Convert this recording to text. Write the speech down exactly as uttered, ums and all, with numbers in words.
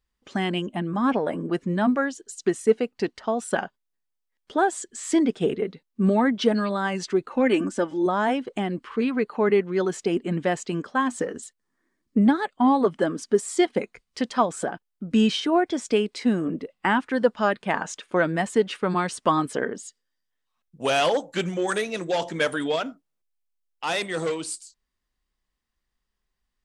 planning, and modeling with numbers specific to Tulsa, plus syndicated, more generalized recordings of live and pre-recorded real estate investing classes, not all of them specific to Tulsa. Be sure to stay tuned after the podcast for a message from our sponsors. Well, good morning and welcome, everyone. I am your host,